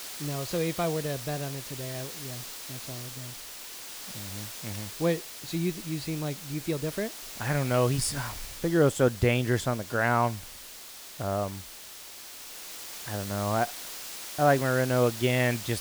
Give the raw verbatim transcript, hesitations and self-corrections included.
No, so if I were to bet on it today, I, yeah, that's all it does. Mm-hmm, mm-hmm. What? So you you seem like, do you feel different? I don't know. He's uh, Figueroa's so dangerous on the ground. Um, I don't know. I I like Moreno again. Just